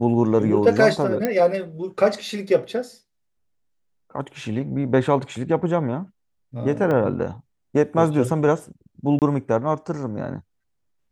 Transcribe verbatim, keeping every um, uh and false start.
Bulgurları Yumurta yoğuracağım kaç tabii. tane? Yani bu kaç kişilik yapacağız? Kaç kişilik? Bir beş altı kişilik yapacağım ya. Ha, Yeter herhalde. Yetmez beş altı. diyorsan biraz bulgur miktarını arttırırım yani.